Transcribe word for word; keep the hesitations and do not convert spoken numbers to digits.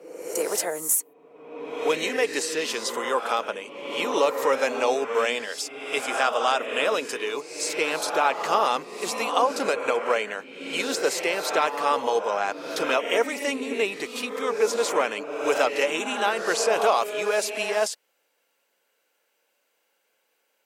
Date returns. When you make decisions for your company, you look for the no-brainers. If you have a lot of mailing to do, Stamps dot com is the ultimate no-brainer. Use the Stamps dot com mobile app to mail everything you need to keep your business running with up to eighty-nine percent off U S P S